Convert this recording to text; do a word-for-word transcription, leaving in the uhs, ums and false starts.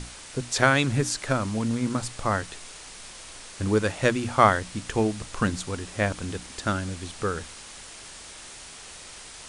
The time has come when we must part." And with a heavy heart he told the prince what had happened at the time of his birth.